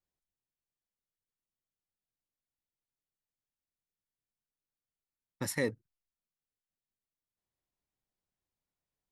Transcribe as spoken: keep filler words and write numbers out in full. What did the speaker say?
فساد.